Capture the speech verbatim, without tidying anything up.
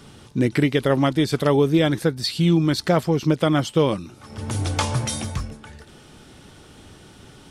Νεκροί και τραυματίες σε τραγωδία ανεξάρτητης Χίου με σκάφος μεταναστών.